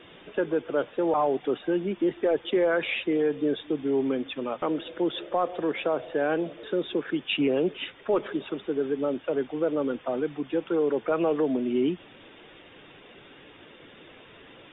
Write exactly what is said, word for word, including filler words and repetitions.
De traseu a autostrăzii este aceeași din studiul menționat. Am spus patru șase ani sunt suficienți, pot fi surse de finanțare guvernamentale, bugetul european al României